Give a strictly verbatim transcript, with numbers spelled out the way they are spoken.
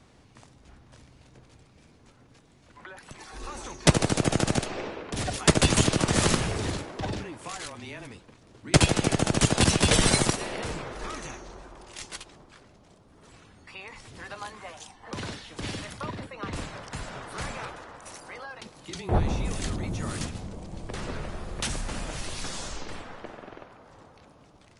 Opening fire on the enemy. Pierce through the Monday. They're focusing on you. Frag out. Reloading. Giving my shields a recharge.